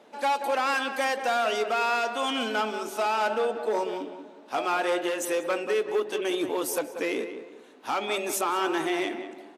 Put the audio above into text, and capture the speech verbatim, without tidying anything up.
का कुरान कहता इबादुन अमसालुकुम, हमारे जैसे बंदे बुत नहीं हो सकते, हम इंसान हैं।